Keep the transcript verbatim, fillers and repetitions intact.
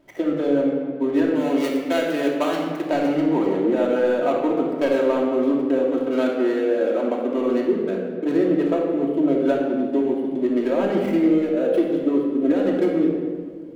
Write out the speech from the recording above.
când guvernul trage bani cât are nevoie, iar acordul pe care l-am văzut că a fost semnat de ambasadorul Egipte prevede de fapt o sumă exactă de două sute de milioane și aceste două sute de milioane trebuie